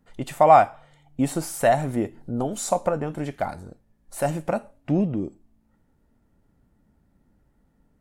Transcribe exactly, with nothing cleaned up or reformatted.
E te falar, isso serve não só para dentro de casa, serve para tudo.